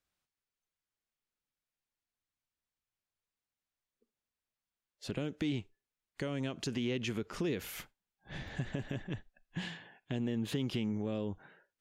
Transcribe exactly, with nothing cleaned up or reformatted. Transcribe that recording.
So don't be going up to the edge of a cliff and then thinking, well,